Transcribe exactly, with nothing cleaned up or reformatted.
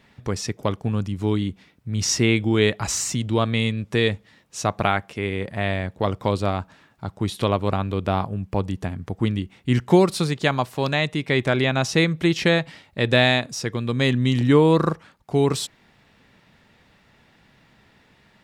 Poi se qualcuno di voi mi segue assiduamente saprà che è qualcosa a cui sto lavorando da un po' di tempo. Quindi il corso si chiama Fonetica Italiana Semplice ed è, secondo me, il miglior corso